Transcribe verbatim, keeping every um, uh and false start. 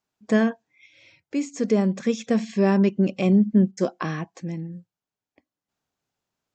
bis zu deren trichterförmigen Enden zu atmen.